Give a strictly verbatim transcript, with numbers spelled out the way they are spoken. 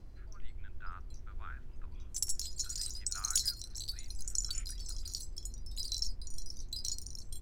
Vorliegenden Daten beweisen doch, dass sich die Lage zusehends verschlechtert.